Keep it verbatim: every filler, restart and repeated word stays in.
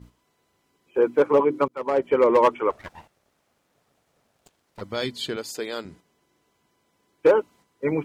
שצריך להוריד גם את הבית שלו, לא רק של הפנים. הבית של הסיין. כן, אם הוא